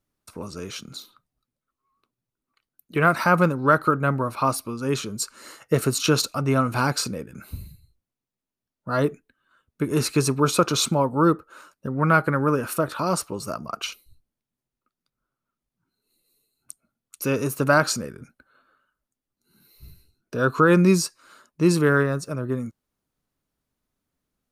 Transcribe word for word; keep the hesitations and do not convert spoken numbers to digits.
hospitalizations. You're not having the record number of hospitalizations if it's just the unvaccinated, right? It's because if we're such a small group, then we're not going to really affect hospitals that much. It's the, it's the vaccinated. They're creating these these variants, and they're getting